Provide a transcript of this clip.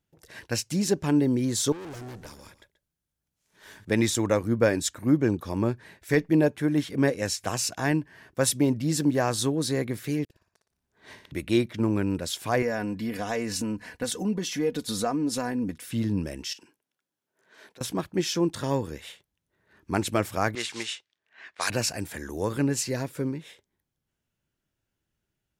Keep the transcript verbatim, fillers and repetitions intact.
dass diese Pandemie so lange dauert. Wenn ich so darüber ins Grübeln komme, fällt mir natürlich immer erst das ein, was mir in diesem Jahr so sehr gefehlt hat. Begegnungen, das Feiern, die Reisen, das unbeschwerte Zusammensein mit vielen Menschen. Das macht mich schon traurig. Manchmal frage ich mich, war das ein verlorenes Jahr für mich?